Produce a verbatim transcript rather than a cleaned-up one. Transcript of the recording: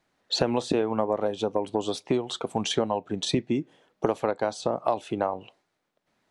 Sembla ser una barreja dels dos estils que funciona al principi però fracassa al final.